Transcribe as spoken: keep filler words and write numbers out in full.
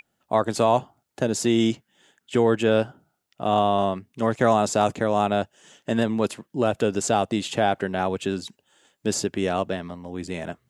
Arkansas, Tennessee, Georgia, um, North Carolina, South Carolina, and then what's left of the Southeast chapter now, which is Mississippi, Alabama, and Louisiana.